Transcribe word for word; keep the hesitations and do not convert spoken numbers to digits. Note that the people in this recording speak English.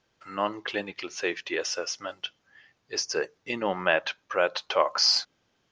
A non-clinical safety assessment is the InnoMed Pred Tox.